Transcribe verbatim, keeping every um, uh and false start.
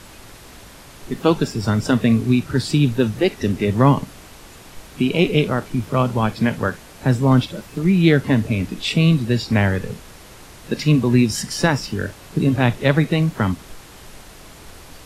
It focuses on something we perceive the victim did wrong. The A A R P Fraud Watch Network has launched a three-year campaign to change this narrative. The team believes success here could impact everything from